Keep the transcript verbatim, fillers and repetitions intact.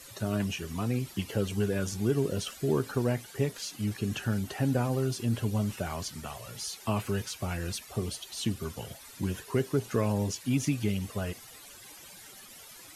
times your money, because with as little as four correct picks, you can turn ten dollars into one thousand dollars. Offer expires post-Super Bowl. With quick withdrawals, easy gameplay,